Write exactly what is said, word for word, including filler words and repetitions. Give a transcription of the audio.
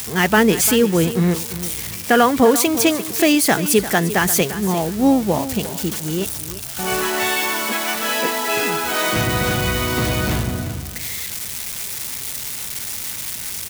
艾班尼斯會晤。特朗普聲稱非常接近達成俄烏和平協議。